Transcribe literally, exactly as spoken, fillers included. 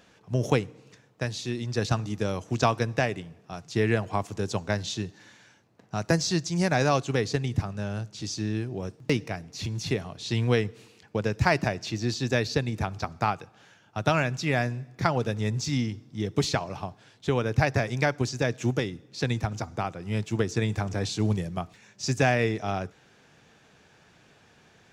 牧会，但是因着上帝的呼召跟带领啊，接任华福的总干事啊。但是今天来到竹北圣利堂呢，其实我倍感亲切啊，是因为我的太太其实是在圣利堂长大的啊。当然，既然看我的年纪也不小了哈，所以我的太太应该不是在竹北圣利堂长大的，因为竹北圣利堂才十五年嘛，是在啊。